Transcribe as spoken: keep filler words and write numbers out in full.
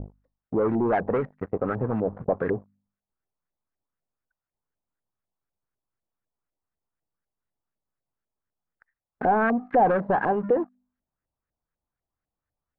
y hay Liga tres, que se conoce como Copa Perú. Ah, claro, o sea, antes,